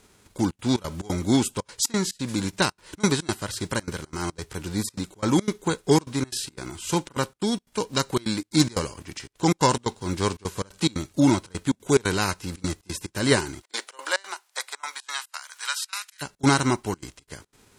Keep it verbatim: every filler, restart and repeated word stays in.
cultura, buon gusto, sensibilità. Non bisogna farsi prendere la mano dai pregiudizi di qualunque ordine siano, soprattutto da quelli ideologici. Concordo con Giorgio Forattini, uno tra i più querelati vignettisti italiani. Il problema è che non bisogna fare della satira un'arma politica.